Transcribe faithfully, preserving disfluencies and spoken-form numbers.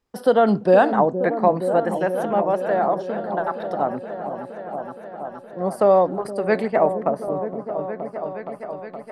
dass du dann Burnout bekommst, weil das letzte Mal warst du ja auch schon knapp dran. Musst du, musst du wirklich aufpassen.